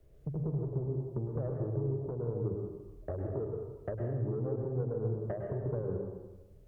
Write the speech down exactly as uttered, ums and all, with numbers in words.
ఇంకా చేస్తూనే ఉంది. అందుకే అది ఏమవుతుందన్నది ఆశిస్తాను.